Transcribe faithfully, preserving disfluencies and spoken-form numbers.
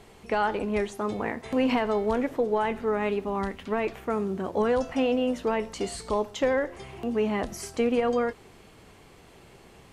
God in here somewhere. We have a wonderful wide variety of art, right from the oil paintings right to sculpture. We have studio work.